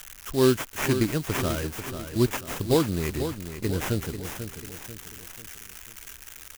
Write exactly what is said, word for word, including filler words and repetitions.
Words should be emphasized, which subordinated in a sentence.